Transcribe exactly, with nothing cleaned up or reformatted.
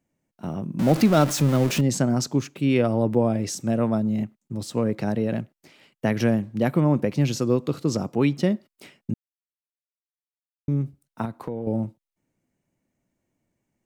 motiváciu na učenie sa na skúšky alebo aj smerovanie vo svojej kariére. Takže ďakujem veľmi pekne, že sa do tohto zapojíte. Ako